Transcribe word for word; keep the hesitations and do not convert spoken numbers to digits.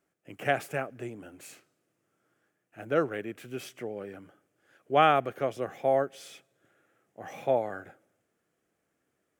and cast out demons. And they're ready to destroy him. Why? Because their hearts are hard.